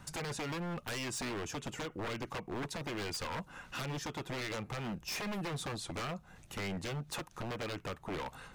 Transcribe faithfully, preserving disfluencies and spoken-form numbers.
스탄에서 열린 아이에스유 쇼트트랙 월드컵 오 차 대회에서 한국 쇼트트랙의 간판 최민정 선수가 개인전 첫 금메달을 땄고요.